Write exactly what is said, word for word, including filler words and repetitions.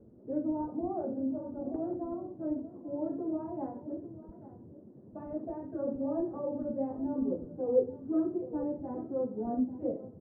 There's a lot more of them. So it's a horizontal strength toward the y-axis by a factor of one over that number. So it shrunk it by a factor of one-fifth.